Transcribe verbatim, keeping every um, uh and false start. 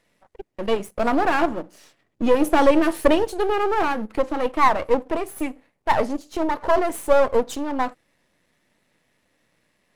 Eu namorava. E eu instalei na frente do meu namorado, porque eu falei, cara, eu preciso... Tá, a gente tinha uma coleção, eu tinha uma